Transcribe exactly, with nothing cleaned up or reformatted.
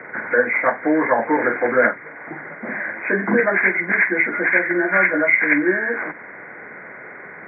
Ben, ça pose encore des problèmes. C'est le plus vingt-huit le secrétaire général de l'H C N E.